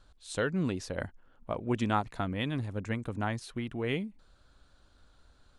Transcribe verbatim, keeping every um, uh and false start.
"Certainly, sir. But would you not come in and have a drink of nice sweet whey?"